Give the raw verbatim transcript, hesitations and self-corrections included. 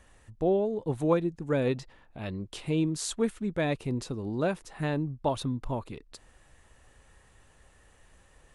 Ball avoided the red and came swiftly back into the left-hand bottom pocket.